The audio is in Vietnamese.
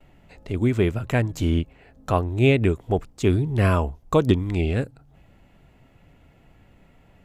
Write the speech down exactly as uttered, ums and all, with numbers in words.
thì quý vị và các anh chị còn nghe được một chữ nào có định nghĩa?